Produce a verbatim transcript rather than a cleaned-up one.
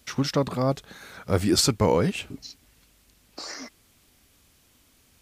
Schulstadtrat. Äh, wie ist das bei euch?